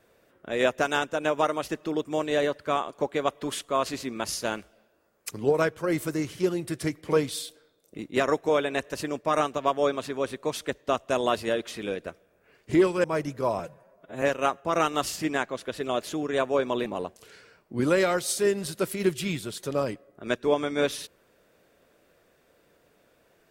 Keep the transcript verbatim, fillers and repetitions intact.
Ja tänään tänne on varmasti tullut monia, jotka kokevat tuskaa sisimmässään. Lord, I pray for the healing to take place. Ja rukoilen, että sinun parantava voimasi voisi koskettaa tällaisia yksilöitä. Heal them, mighty God. Herra, paranna sinä, koska sinä olet suuri ja voimalla. We lay our sins at the feet of Jesus tonight. Me tuomme myös